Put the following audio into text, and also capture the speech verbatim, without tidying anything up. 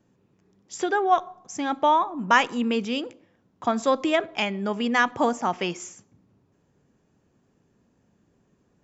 Student Walk Singapore Bioimaging Consortium and Novena Post Office